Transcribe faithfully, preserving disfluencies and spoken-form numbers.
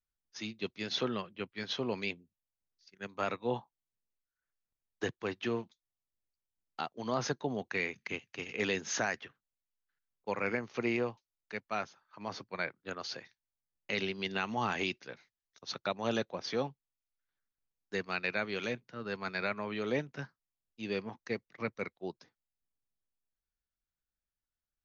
Sí, yo pienso lo, yo pienso lo mismo. Sin embargo, después yo, ah, uno hace como que, que, que el ensayo, correr en frío, ¿qué pasa? Vamos a suponer, yo no sé, eliminamos a Hitler, lo sacamos de la ecuación de manera violenta o de manera no violenta y vemos qué repercute.